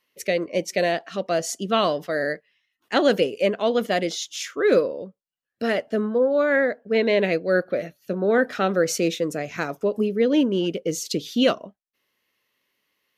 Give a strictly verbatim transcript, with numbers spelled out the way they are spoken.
it's going, it's going to help us evolve or elevate. And all of that is true. But the more women I work with, the more conversations I have, what we really need is to heal.